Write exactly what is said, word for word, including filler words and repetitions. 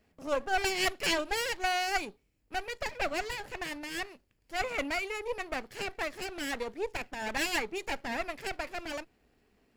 โหโบราณเก่ามากเลยมันไม่ต้องแบบว่าเล่าขนาดนั้นเคยเห็นไหมเรื่องที่มันแบบข้ามไปข้ามมาเดี๋ยวพี่ตัดต่อได้พี่ตัดต่อให้มันข้ามไปข้ามมาแล้ว